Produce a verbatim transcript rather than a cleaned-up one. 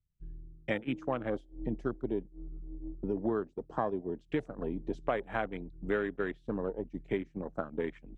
And each one has interpreted the words, the Pali words, differently, despite having very, very similar educational foundations.